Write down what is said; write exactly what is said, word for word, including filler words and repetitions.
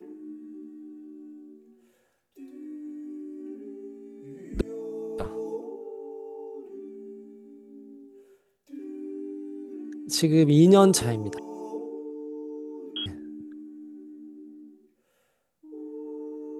지금 이 년 차입니다.